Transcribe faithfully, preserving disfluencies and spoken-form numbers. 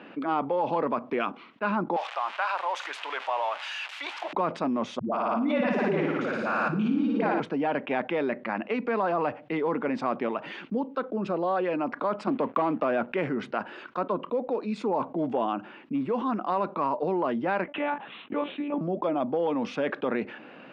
äh, Bo Horvattia tähän kohtaan, tähän roskistulipaloon, pikku katsannossa, äh, mielessä kehyksessä, mikäänlaista järkeä kellekään, ei pelaajalle, ei organisaatiolle, mutta kun sä laajennat katsantokantaa ja kehystä, katot koko isoa kuvaan, niin johan alkaa olla järkeä, jos siinä on mukana bonussektori.